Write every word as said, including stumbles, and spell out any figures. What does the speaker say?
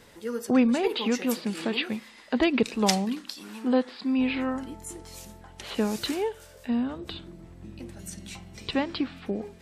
We made pupils in such way. They get long. Let's measure thirty and twenty-four.